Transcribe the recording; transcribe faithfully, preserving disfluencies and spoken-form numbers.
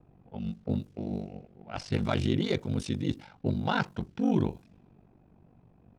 um, um, um, a selvageria, como se diz, o mato puro.